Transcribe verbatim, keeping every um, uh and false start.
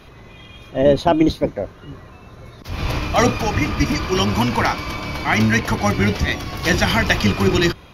Sub inspector. আৰু Covid বিধি উলংঘন কৰা আইন ৰক্ষকৰ বিৰুদ্ধে এজাহাৰ দাখিল কৰিবলৈ